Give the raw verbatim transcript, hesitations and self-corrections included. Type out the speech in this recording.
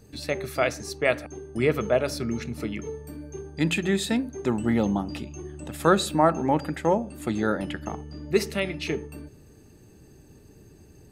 to sacrificing spare time, we have a better solution for you. Introducing the Real Monkey, the first smart remote control for your intercom. This tiny chip